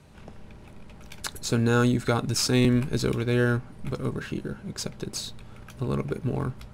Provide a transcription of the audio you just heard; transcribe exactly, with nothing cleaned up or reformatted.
So now you've got the same as over there, but over here, except it's a little bit more